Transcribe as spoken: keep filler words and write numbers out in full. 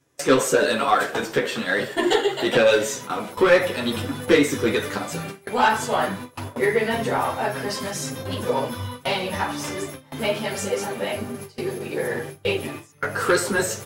skill set in art is Pictionary because I'm quick and you can basically get the concept. Last one. You're gonna draw a Christmas eagle and you have to make him say something to your agents. A Christmas